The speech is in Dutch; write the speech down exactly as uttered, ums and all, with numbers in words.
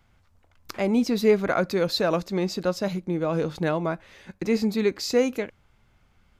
En niet zozeer voor de auteurs zelf, tenminste dat zeg ik nu wel heel snel. Maar het is natuurlijk zeker